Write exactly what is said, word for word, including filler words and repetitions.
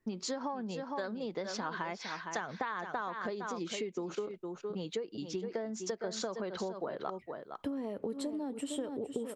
你之后你等你的小孩长大到可以自己去读书，你就已经跟这个社会脱轨了。对，我真的就是我我